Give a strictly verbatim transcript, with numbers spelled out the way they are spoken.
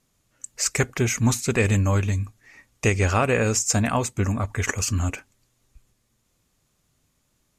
Skeptisch mustert er den Neuling, der gerade erst seine Ausbildung abgeschlossen hat.